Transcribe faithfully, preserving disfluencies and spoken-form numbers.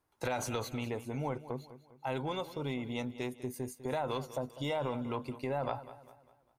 Tras los miles de muertos, algunos sobrevivientes desesperados saquearon lo que quedaba.